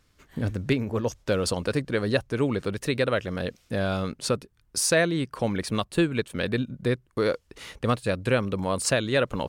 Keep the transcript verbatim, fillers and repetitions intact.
jag hade bingolotter och sånt. Jag tyckte det var jätteroligt och det triggade verkligen mig. Eh, så att sälj kom liksom naturligt för mig. Det, det, det var inte så att jag drömde om att vara en säljare på något